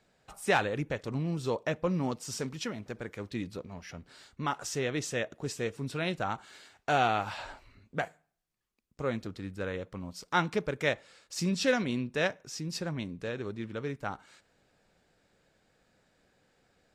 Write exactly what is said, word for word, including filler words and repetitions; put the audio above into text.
Ripeto, non uso Apple Notes semplicemente perché utilizzo Notion, ma se avesse queste funzionalità, uh, beh, probabilmente utilizzerei Apple Notes, anche perché sinceramente, sinceramente, devo dirvi la verità,